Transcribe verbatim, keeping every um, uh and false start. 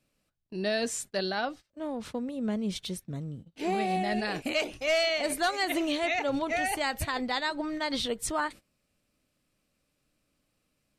nurse the love? No, for me, money is just money. Hey, Nana. As long as in help no mutu siya tandana gumna dishrektswa.